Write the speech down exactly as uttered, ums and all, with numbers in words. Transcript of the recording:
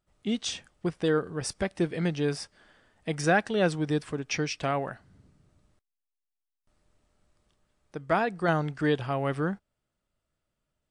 each with their respective images, exactly as we did for the church tower. The background grid, however,